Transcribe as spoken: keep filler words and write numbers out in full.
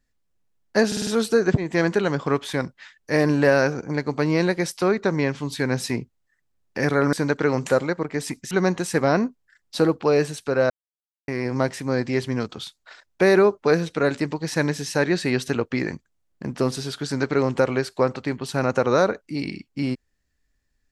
Eso es de- definitivamente la mejor opción. En la, en la compañía en la que estoy también funciona así. Es realmente cuestión de preguntarle porque si simplemente se van, solo puedes esperar eh, un máximo de diez minutos. Pero puedes esperar el tiempo que sea necesario si ellos te lo piden. Entonces es cuestión de preguntarles cuánto tiempo se van a tardar y,